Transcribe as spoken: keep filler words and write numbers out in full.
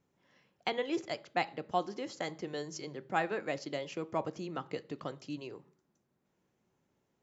Analysts expect the positive sentiments in the private residential property market to continue.